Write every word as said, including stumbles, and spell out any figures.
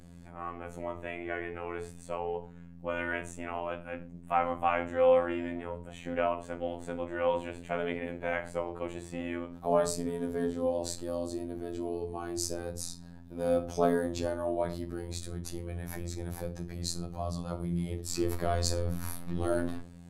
Um, that's the one thing you gotta get noticed. So whether it's, you know, a, a five on five drill or even, you know, the shootout, simple simple drills, just try to make an impact so coaches see you. I want to see the individual skills, the individual mindsets, the player in general, what he brings to a team, and if he's going to fit the piece of the puzzle that we need. See if guys have learned